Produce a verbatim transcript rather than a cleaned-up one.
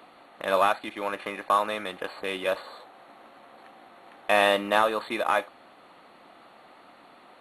and it'll ask you if you want to change the file name, and just say yes. And now you'll see the icon.